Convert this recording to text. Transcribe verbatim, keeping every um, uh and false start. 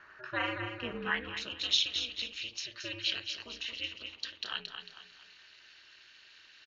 Allgemeine Unterschiede mit dem Vizekönig als Grund für den Rücktritt an.